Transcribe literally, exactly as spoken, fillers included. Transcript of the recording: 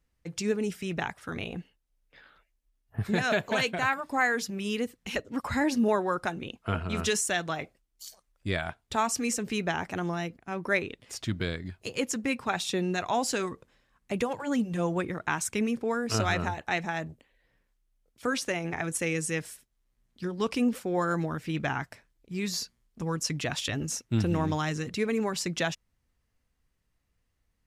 Like, do you have any feedback for me? No, like that requires me to, it requires more work on me. Uh-huh. You've just said like, yeah, toss me some feedback. And I'm like, oh, great. It's too big. It's a big question that also, I don't really know what you're asking me for. So uh-huh. I've had, I've had, first thing I would say is if you're looking for more feedback, use the word suggestions mm-hmm. to normalize it. Do you have any more suggestions?